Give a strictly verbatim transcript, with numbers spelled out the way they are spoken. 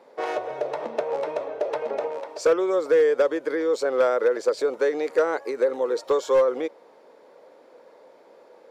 Saludos de David Ríos en la realización técnica y del molestoso al micro.